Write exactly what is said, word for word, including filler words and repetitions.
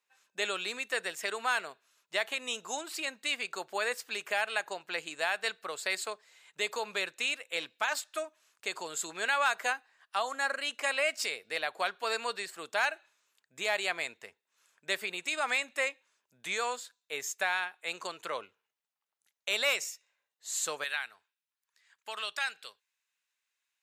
de los límites del ser humano, ya que ningún científico puede explicar la complejidad del proceso de convertir el pasto que consume una vaca a una rica leche de la cual podemos disfrutar diariamente. Definitivamente, Dios está en control. Él es soberano. Por lo tanto,